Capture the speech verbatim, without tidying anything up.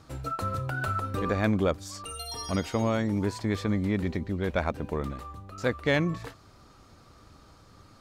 এটা hand gloves, অনেক সময় ইনভেস্টিগেশনে গিয়ে ডিটেকটিভরা এটা হাতে পরে নেয়। সেকেন্ড,